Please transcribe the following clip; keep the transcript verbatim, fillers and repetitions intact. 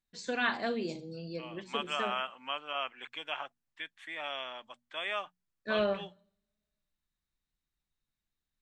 بسرعة قوي يعني، هي اه البروسيس بسرعة. مرة مرة قبل كده حطيت فيها بطاية اه. برضو.